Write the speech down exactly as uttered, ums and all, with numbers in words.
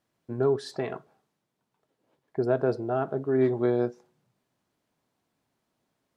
no stamp, because that does not agree with